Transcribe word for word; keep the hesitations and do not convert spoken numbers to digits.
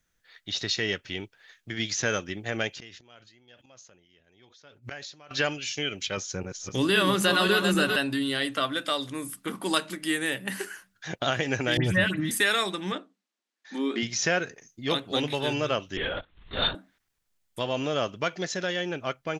İşte şey yapayım, bir bilgisayar alayım, hemen keyfimi harcayayım yapmazsan iyi yani. Yoksa ben şımaracağımı düşünüyorum şahsen esas. Oluyor mu? Sen alıyordun zaten dünyayı. Tablet aldınız. Kulaklık yeni. Aynen aynen. Bilgisayar, bilgisayar aldın mı? Bu Bilgisayar yok, Akbank onu babamlar işlerinde. aldı ya. Ya. Babamlar aldı. Bak mesela aynen Akbank